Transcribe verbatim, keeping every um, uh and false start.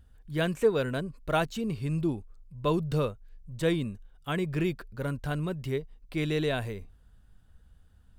यांचे वर्णन प्राचीन हिंदू, बौद्ध, जैन आणि ग्रीक ग्रंथांमध्ये केलेले आहे.